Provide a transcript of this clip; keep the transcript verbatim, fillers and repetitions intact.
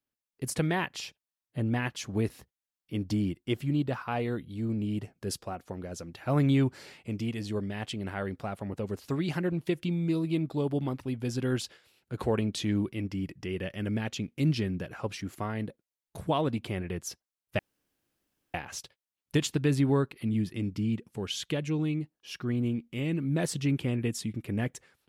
It's to match and match with Indeed. If you need to hire, you need this platform, guys. I'm telling you, Indeed is your matching and hiring platform with over three hundred fifty million global monthly visitors, according to Indeed data, and a matching engine that helps you find quality candidates fast. Ditch the busy work and use Indeed for scheduling, screening, and messaging candidates so you can connect